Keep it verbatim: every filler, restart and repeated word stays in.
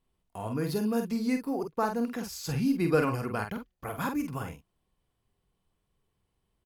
अमेजनमा दिइएको उत्पादनका सही विवरणहरूबाट प्रभावित भएँ।